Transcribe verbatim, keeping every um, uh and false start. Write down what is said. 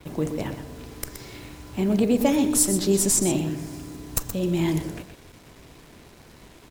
with them. And we'll give you thanks in Jesus' name. Amen.